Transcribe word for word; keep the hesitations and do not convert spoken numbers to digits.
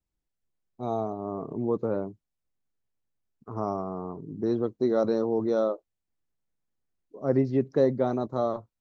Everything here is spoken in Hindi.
हाँ वो तो है। हाँ देशभक्ति गाने हो गया। अरिजीत का एक गाना था,